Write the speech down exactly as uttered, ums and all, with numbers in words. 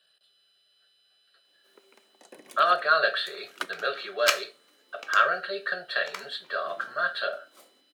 Our galaxy, the Milky Way, apparently contains dark matter.